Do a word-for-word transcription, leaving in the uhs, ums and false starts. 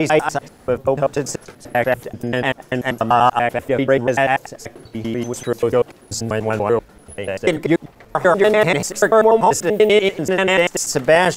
Sebastian